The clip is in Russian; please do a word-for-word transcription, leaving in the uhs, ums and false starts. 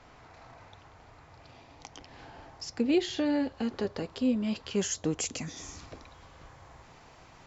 сквиши это такие мягкие штучки